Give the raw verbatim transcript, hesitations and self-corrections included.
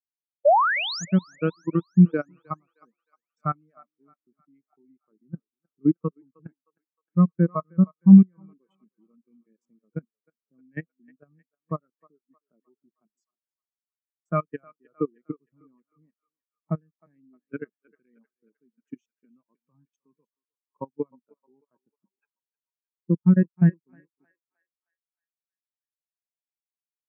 하지만 여자적으로 충돌하는 하마스, 삼위 안보 조직의 고위 관리는 로이터 통신은 트럼프에 봐선 터무니없는 것이 이런 정도의 생각은 영내 긴장에 촉발할 수 있다고 비판했습니다. 사우디아라비아도 외교부 성명을 통해 팔레스타인인들을 그들의 역사에서 이주시키는 어떠한 시도도 거부한다고 밝혔습니다. 또 팔레스타인